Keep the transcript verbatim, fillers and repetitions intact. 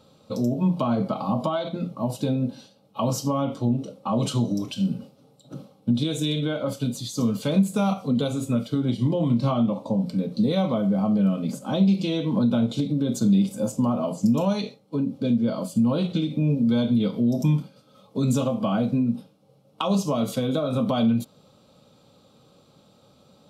Oben bei Bearbeiten auf den Auswahlpunkt Autorouten. Und hier sehen wir, öffnet sich so ein Fenster und das ist natürlich momentan noch komplett leer, weil wir haben ja noch nichts eingegeben, und dann klicken wir zunächst erstmal auf Neu, und wenn wir auf Neu klicken, werden hier oben unsere beiden Auswahlfelder, unsere beiden